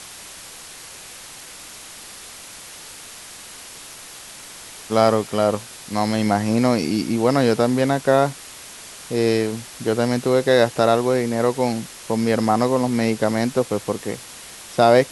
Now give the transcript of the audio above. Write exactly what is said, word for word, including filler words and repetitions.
Claro, claro. No me imagino. Y, y bueno, yo también acá, eh, yo también tuve que gastar algo de dinero con, con mi hermano con los medicamentos, pues porque, ¿sabes?